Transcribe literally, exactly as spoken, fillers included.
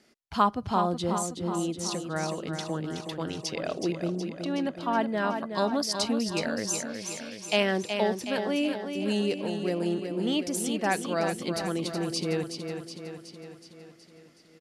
Pop Apologist needs to grow in twenty twenty-two. We've been doing the pod now for almost two years, and ultimately, we really need to see that growth in twenty twenty-two.